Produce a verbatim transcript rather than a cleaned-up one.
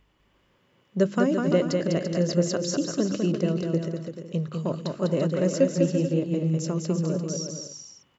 The five debt collectors were subsequently dealt with in court for their aggressive behavior and insulting words.